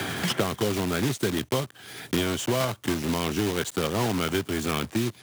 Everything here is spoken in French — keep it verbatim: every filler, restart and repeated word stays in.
J'étais encore journaliste à l'époque, et un soir que je mangeais au restaurant, on m'avait présenté